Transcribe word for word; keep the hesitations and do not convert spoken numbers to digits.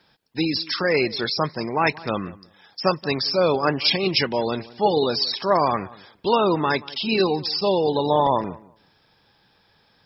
These trades are something like them, something so unchangeable and full as strong, blow my keeled soul along.